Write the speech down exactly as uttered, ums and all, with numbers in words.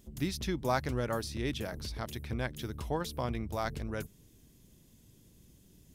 These two black and red R C A jacks have to connect to the corresponding black and red